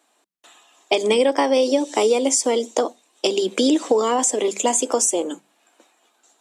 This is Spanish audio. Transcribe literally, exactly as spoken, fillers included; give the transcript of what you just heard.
el negro cabello caíale suelto, el hipil jugaba sobre el clásico seno.